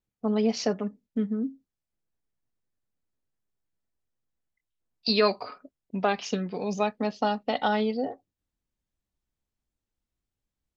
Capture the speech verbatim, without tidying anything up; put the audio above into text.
Onu yaşadım. Hı hı. Yok. Bak şimdi bu uzak mesafe ayrı.